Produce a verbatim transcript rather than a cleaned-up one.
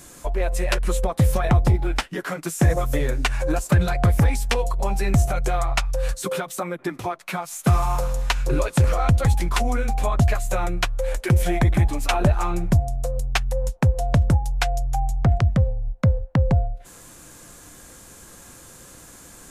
Ob R T L plus Spotify, Audible, ihr könnt es selber wählen. Lasst ein Like bei Facebook und Insta da, so klappt's dann mit dem Podcast da. Leute, hört euch den coolen Podcast an, denn Pflege geht uns alle an.